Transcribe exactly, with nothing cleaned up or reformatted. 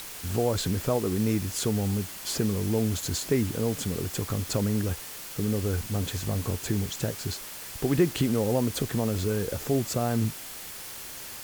voice, and we felt that we needed someone with similar lungs to Steve, and ultimately we took on Tom Ingley from another Manchester band called Too Much Texas. But we did keep Noel on. We took him on as a, a full-time